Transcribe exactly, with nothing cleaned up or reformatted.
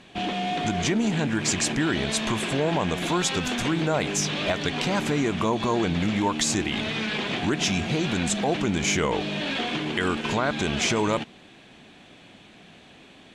The Jimi Hendrix Experience perform on the first of three nights at the Cafe A Go-Go in New York City. Richie Havens opened the show. Eric Clapton showed up